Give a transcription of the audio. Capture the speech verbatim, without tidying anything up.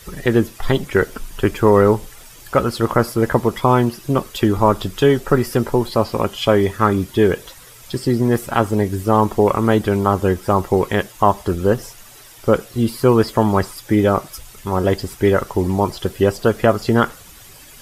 It is paint drip tutorial. Got this requested a couple of times, not too hard to do, pretty simple, so I thought I'd show you how you do it. Just using this as an example, I may do another example after this, but you saw this from my speed art, my latest speed art called Monster Fiesta, if you haven't seen that.